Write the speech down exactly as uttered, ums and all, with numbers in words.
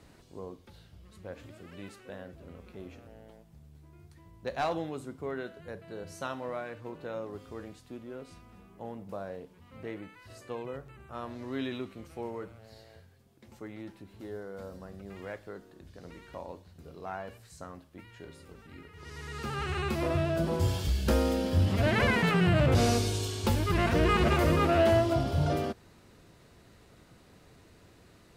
wrote especially for this band on occasion. The album was recorded at the Samurai Hotel Recording Studios, owned by David Stoller. I'm really looking forward for you to hear uh, my new record. It's gonna be called The Live Sound Pictures of You.